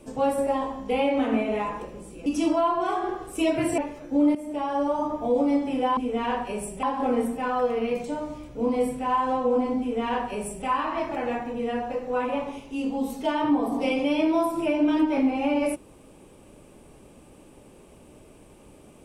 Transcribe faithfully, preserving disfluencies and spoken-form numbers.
respuesta de manera eficiente. Y Chihuahua siempre será un estado o una entidad, entidad está con Estado de Derecho, un estado o una entidad estable para la actividad pecuaria y buscamos, tenemos que mantener